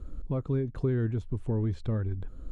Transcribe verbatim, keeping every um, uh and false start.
Luckily it cleared just before we started.